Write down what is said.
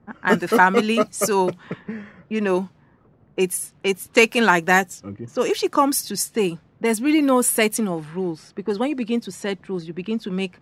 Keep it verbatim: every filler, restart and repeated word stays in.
and the family. So, you know, it's it's taken like that. Okay. So if she comes to stay, there's really no setting of rules, because when you begin to set rules, you begin to make